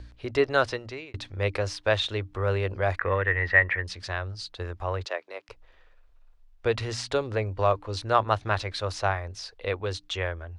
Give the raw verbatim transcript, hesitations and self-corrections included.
He did not indeed make a specially brilliant record in his entrance exams to the Polytechnic. But his stumbling block was not mathematics or science, it was German.